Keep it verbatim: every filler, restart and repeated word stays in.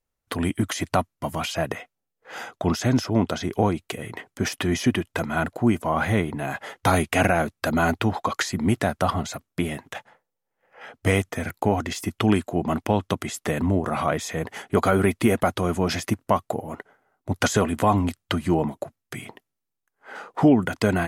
tuli yksi tappava säde. Kun sen suuntasi oikein, pystyi sytyttämään kuivaa heinää tai käräyttämään tuhkaksi mitä tahansa pientä. Peter kohdisti tulikuuman polttopisteen muurahaiseen, joka yritti epätoivoisesti pakoon, mutta se oli vangittu juomakuppiin. Hulda tönäisi